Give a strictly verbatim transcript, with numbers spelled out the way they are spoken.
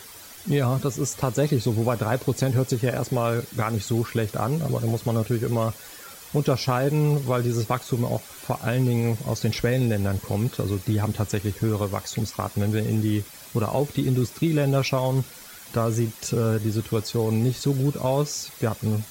Ja, das ist tatsächlich so, wobei drei Prozent hört sich ja erstmal gar nicht so schlecht an, aber da muss man natürlich immer unterscheiden, weil dieses Wachstum auch vor allen Dingen aus den Schwellenländern kommt. Also die haben tatsächlich höhere Wachstumsraten. Wenn wir in die oder auf die Industrieländer schauen, da sieht äh, die Situation nicht so gut aus. Wir hatten